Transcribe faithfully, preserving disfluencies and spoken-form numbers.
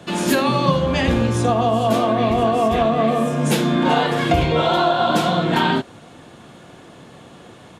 So many songs, but people not.